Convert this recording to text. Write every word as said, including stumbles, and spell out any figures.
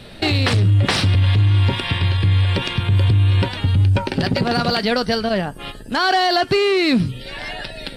लतीफ वाला जेड़ो चल दो यार नारे लतीफ